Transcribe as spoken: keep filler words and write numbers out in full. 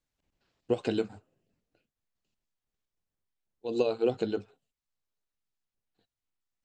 روح كلمها. والله روح كلمها.